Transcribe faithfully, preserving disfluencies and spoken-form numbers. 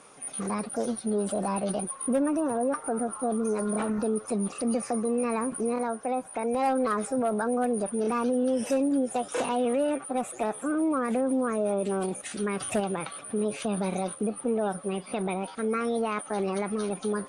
xibaar ko utilisé daal di dem bi ma demee ba jox ko docteur bi nag daal dem tëdd tëdd fa di nelaw nelaw presque nelaw naa suba ba ngoon jot ñu daal di ñuy jël ñu teg ci ay weer presque un mois deux mois yooyu noonu may feebar may feebar rek depuis loolu may feebar rek xam naa ngi jàpp ne la may def ma